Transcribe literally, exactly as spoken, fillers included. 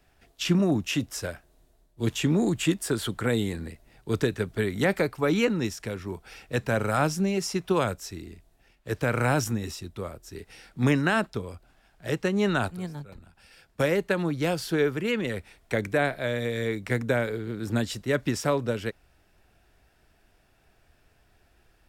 Чему учиться? Вот чему учиться с Украины? Вот это, я как военный скажу, это разные ситуации. Это разные ситуации. Мы НАТО, а это не НАТО не страна. НАТО. Поэтому я в свое время, когда, э, когда, значит, я писал даже